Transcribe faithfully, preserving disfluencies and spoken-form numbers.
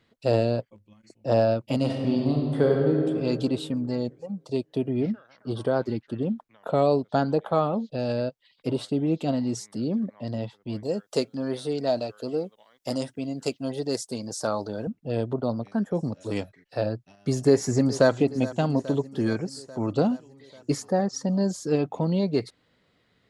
Eee, eee, N F B'nin körlük, eee, girişimlerinin direktörüyüm, icra direktörüyüm. Carl ben de Carl, eee, erişilebilirlik analistiyim N F B'de. Teknolojiyle alakalı N F B'nin teknoloji desteğini sağlıyorum. Eee, burada olmaktan çok mutluyum. Eee, biz de sizi misafir etmekten mutluluk duyuyoruz burada. İsterseniz, eee, konuya geç